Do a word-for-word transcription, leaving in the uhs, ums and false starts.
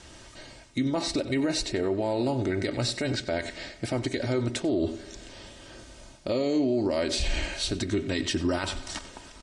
You must let me rest here a while longer and get my strength back, if I'm to get home at all." "Oh, all right," said the good-natured rat.